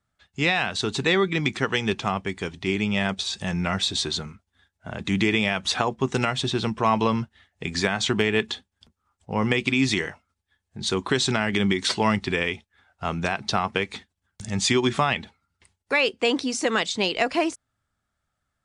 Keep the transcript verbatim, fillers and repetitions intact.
Yeah, so today we're going to be covering the topic of dating apps and narcissism. Uh, do dating apps help with the narcissism problem, exacerbate it, or make it easier? And so Chris and I are going to be exploring today um, that topic and see what we find. Great. Thank you so much, Nate. Okay.